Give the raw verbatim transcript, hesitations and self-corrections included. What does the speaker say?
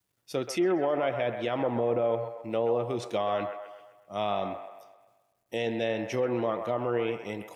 So tier one, I had Yamamoto, Nola, who's gone, um, and then Jordan Montgomery and